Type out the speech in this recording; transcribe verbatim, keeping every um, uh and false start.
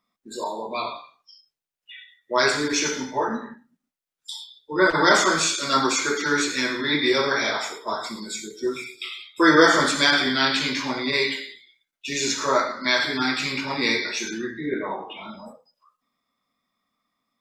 is all about. Why is leadership important? We're going to reference a number of scriptures and read the other half, approximately the scriptures. For your reference, Matthew nineteen twenty-eight. Jesus Christ, Matthew nineteen twenty-eight. I should repeat it all the time. Right?